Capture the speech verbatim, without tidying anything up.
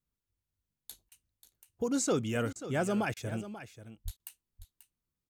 Huɗu sau biyar ya zama ashirin.